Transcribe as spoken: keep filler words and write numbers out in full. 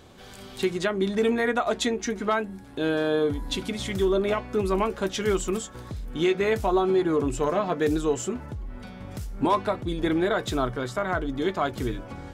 çekeceğim. Bildirimleri de açın çünkü ben e, çekiliş videolarını yaptığım zaman kaçırıyorsunuz. yedeğe falan veriyorum sonra, haberiniz olsun. Muhakkak bildirimleri açın arkadaşlar. Her videoyu takip edin.